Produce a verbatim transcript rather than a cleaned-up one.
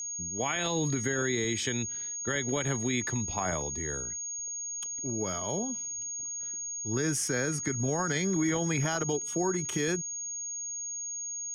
wild variation. Greg, what have we compiled here? Well, Liz says, good morning. We only had about forty kids.